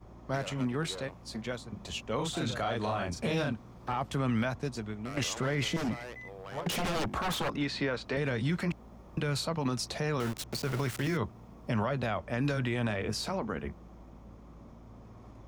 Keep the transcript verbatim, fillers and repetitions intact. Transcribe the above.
matching in your state, suggested doses, guidelines, and optimum methods of administration. Once you know your personal E C S data, you can do supplements tailored specifically for you. And right now, EndoDNA is celebrating